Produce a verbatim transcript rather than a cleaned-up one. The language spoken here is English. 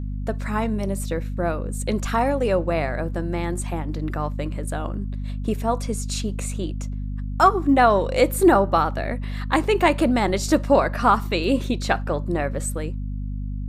The Prime Minister froze, entirely aware of the man's hand engulfing his own. He felt his cheeks heat. "Oh, no, it's no bother. I think I can manage to pour coffee," he chuckled nervously.